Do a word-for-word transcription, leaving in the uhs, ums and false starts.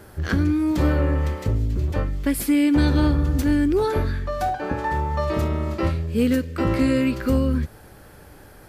Amoureux, passer ma robe noire et le coquelicot